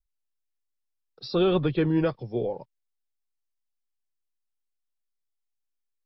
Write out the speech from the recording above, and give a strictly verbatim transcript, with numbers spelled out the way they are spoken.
Sɣiɣ-d akamyun aqbur.